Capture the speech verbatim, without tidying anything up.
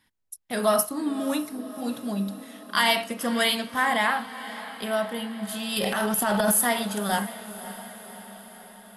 Eu gosto muito, muito, muito. A época que eu morei no Pará, eu aprendi a gostar do açaí de lá.